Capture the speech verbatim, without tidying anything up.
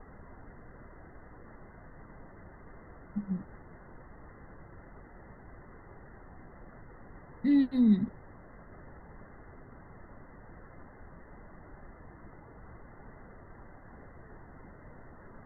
Ừm. Ừm.